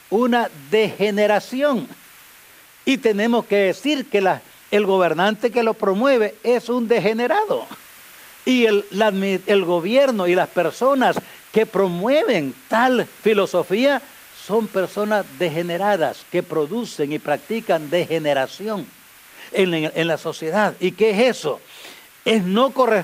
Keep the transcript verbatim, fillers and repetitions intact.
una degeneración. Y tenemos que decir que la, el gobernante que lo promueve es un degenerado. Y el, la, el gobierno y las personas que promueven tal filosofía son personas degeneradas que producen y practican degeneración en, en la sociedad. ¿Y qué es eso? Es no corresponder